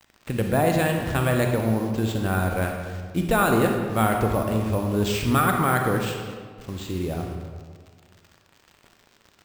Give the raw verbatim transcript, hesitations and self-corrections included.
erbij zijn, gaan wij lekker ondertussen naar uh, Italië, waar toch wel een van de smaakmakers van de Serie A